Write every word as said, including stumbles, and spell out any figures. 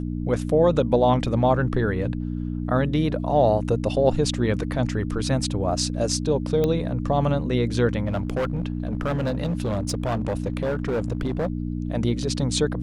with four that belong to the modern period, are indeed all that the whole history of the country presents to us as still clearly and prominently exerting an important and permanent influence upon both the character of the people and the existing circumstances